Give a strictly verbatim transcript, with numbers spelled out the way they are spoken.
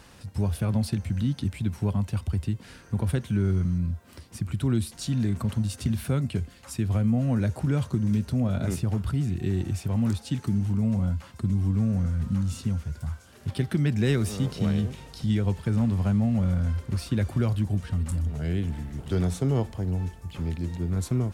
c'est de pouvoir faire danser le public et puis de pouvoir interpréter. Donc en fait, le, c'est plutôt le style, quand on dit style funk, c'est vraiment la couleur que nous mettons à, à mmh. ces reprises et, et c'est vraiment le style que nous voulons, euh, que nous voulons euh, initier en fait. Voilà. Et quelques medleys aussi euh, qui, ouais. qui représentent vraiment euh, aussi la couleur du groupe, j'ai envie de dire. Oui, du Donna Summer par exemple, un petit medley de Donna Summer.